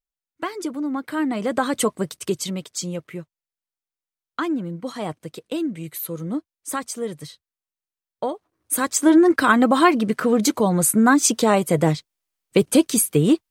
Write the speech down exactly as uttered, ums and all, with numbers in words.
Bence bunu makarnayla daha çok vakit geçirmek için yapıyor. Annemin bu hayattaki en büyük sorunu saçlarıdır. O, saçlarının karnabahar gibi kıvırcık olmasından şikayet eder ve tek isteği